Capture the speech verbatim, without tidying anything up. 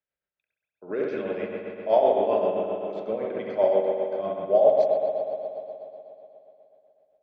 Originally, All Alone was going to be called Come Waltzing.